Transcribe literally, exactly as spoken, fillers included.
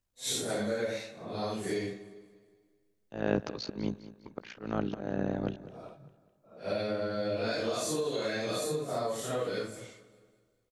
امبارح انا عملت ايه؟ آه، تقصد مين؟ برشلونة ولا ولا آه لا، اللي اقصده يعني اللي اقصده بتاع برشلونه والانتر.